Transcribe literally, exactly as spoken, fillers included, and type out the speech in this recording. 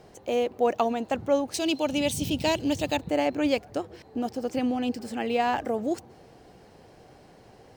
eh, por aumentar producción y por diversificar nuestra cartera de proyectos. Nosotros tenemos una institucionalidad robusta.